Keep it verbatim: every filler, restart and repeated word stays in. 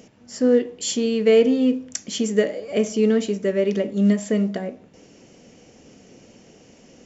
so she very she's the as you know she's the very like innocent type